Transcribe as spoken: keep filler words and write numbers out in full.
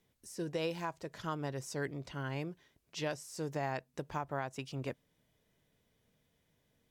So they have to come at a certain time just so that the paparazzi can get